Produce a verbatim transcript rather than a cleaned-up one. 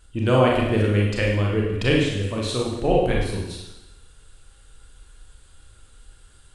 You know I could never maintain my reputation if I sold ball pencils.